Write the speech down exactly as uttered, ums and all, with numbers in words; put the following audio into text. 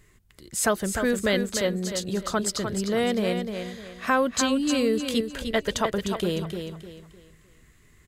self-improvement, self-improvement and you're constantly, you're constantly learning. learning. How do How you do keep, keep at the top, at the of, top your of your game?